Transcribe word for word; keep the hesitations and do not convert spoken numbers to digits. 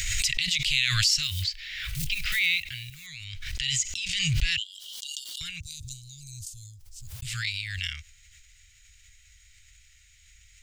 To educate ourselves, we can create a normal that is even better than the one we have been longing for for over a year now.